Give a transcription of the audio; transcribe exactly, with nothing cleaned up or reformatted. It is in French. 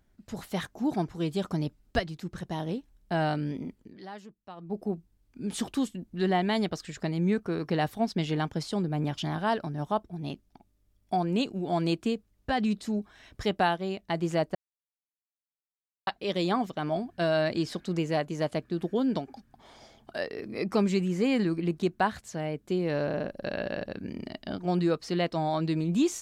Pour faire court, on pourrait dire qu'on n'est pas du tout préparé. Euh, là, je parle beaucoup, surtout de l'Allemagne, parce que je connais mieux que, que la France, mais j'ai l'impression, de manière générale, en Europe, on est, on est ou on n'était pas du tout préparé à des attaques aériennes, vraiment, euh, et surtout des, des attaques de drones. Donc, euh, comme je disais, le, le Gepard, ça a été euh, euh, rendu obsolète en, en deux mille dix.